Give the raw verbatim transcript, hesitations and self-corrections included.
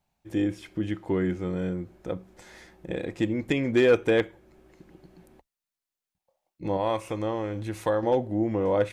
ter esse tipo de coisa, né? Tá, é, queria entender até. Nossa, não, de forma alguma. Eu acho